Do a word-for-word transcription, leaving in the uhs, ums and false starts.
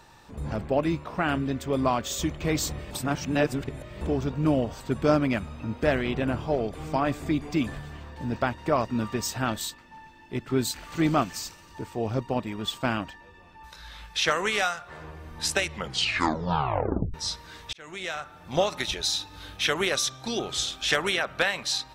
Her body crammed into a large suitcase, transported north to Birmingham and buried in a hole five feet deep in the back garden of this house. It was three months before her body was found. Sharia statements, Sharia mortgages, Sharia schools, Sharia banks.